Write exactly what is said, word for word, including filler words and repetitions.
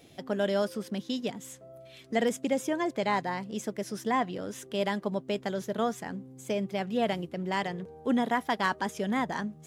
coloreó sus mejillas. La respiración alterada hizo que sus labios, que eran como pétalos de rosa, se entreabrieran y temblaran. Una ráfaga apasionada